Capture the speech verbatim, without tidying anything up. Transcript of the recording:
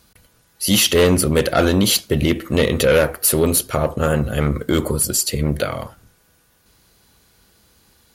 Sie stellen somit alle nicht belebten Interaktionspartner in einem Ökosystem dar.